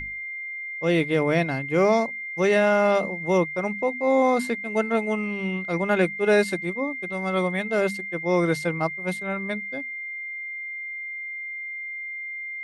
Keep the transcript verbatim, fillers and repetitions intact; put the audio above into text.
Oye, qué buena. Yo voy a, voy a buscar un poco si es que encuentro algún, alguna lectura de ese tipo que tú me recomiendas, a ver si es que puedo crecer más profesionalmente.